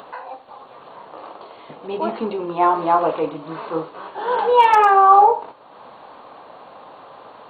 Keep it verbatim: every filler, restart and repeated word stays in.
Maybe what? You can do meow meow like I did before. Meow.